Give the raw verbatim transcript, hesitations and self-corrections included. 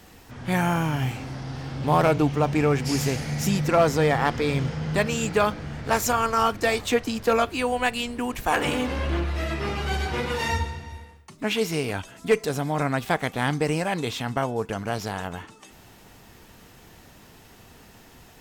Jaj, mara dupla piros buzi, szétrajzolja apém. De Nída, leszállnak, de egy sötét alak jó megindult felém. Nos izéja, jött ez a mara nagy fekete ember, én rendesen be voltam rezelve.